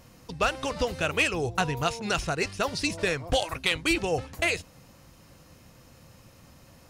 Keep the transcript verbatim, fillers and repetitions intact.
Banco Don Carmelo, además Nazaret Sound System, porque en vivo es